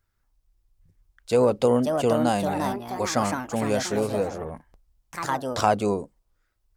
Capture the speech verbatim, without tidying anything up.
结果都是就是那一年，我上中学十六岁的时候，他就他就